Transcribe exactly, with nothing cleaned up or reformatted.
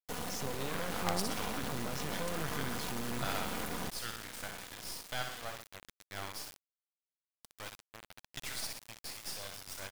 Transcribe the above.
So yeah, I think that's what I'm thinking. Uh, conservative families, family life, and everything else. But interesting things he says is that